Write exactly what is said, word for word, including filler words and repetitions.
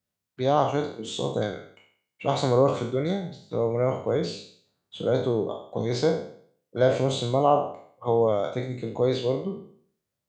بيقع شوية كورسات يعني، مش أحسن مراوغ في الدنيا بس هو مراوغ كويس، سرعته كويسة، لعب في نص الملعب هو تكنيكال كويس برضه.